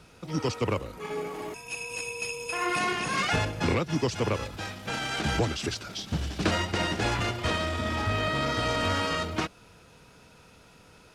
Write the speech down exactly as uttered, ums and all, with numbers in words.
Ràdio Costa Brava. Ràdio Costa Brava. Bones festes.